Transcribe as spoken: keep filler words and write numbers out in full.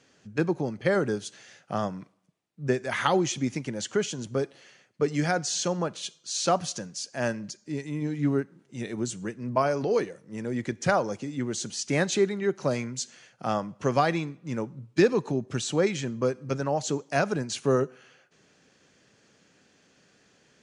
biblical imperatives, um, that how we should be thinking as Christians, but but you had so much substance, and you you were you know, it was written by a lawyer. You know, you could tell like you were substantiating your claims, um, providing you know biblical persuasion, but but then also evidence for